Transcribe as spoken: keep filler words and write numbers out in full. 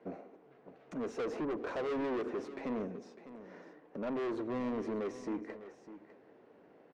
And it says, He will cover you with His pinions, and under His wings you may seek